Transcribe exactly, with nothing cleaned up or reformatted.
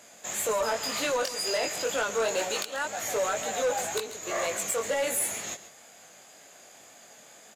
So hatujui what is next. Watu ambao in a big lap, so hatujui what is going to be next. So guys,